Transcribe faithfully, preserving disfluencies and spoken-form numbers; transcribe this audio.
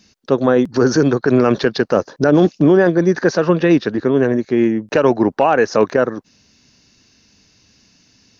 tocmai văzând-o când l-am cercetat. Dar nu, nu ne-am gândit că se ajunge aici, adică nu ne-am gândit că e chiar o grupare sau chiar...